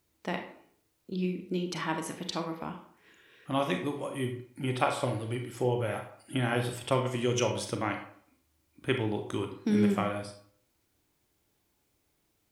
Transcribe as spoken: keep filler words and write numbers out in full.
that you need to have as a photographer. And I think that what you you touched on a little bit before about, you know, as a photographer, your job is to make people look good mm. in their photos.